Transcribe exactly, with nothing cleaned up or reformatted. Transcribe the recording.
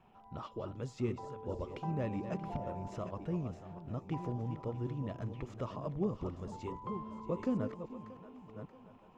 نحو المسجد، وبقينا لأكثر من ساعتين نقف منتظرين أن تفتح أبواب المسجد. وكانت